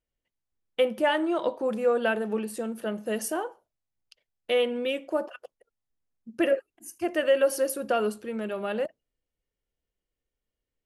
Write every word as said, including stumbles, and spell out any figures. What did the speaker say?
¿En qué año ocurrió la Revolución Francesa? En mil cuatrocientos. Pero es que te dé los resultados primero, ¿vale?